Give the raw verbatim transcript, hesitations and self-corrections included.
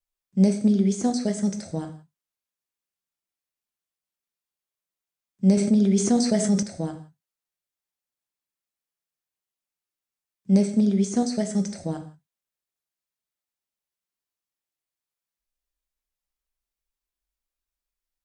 neuf mille huit cent soixante-trois, neuf mille huit cent soixante-trois, neuf mille huit cent soixante-trois,